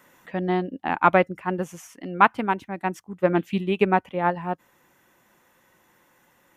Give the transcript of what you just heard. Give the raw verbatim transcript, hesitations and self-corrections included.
können äh, arbeiten kann. Das ist in Mathe manchmal ganz gut, wenn man viel Legematerial hat.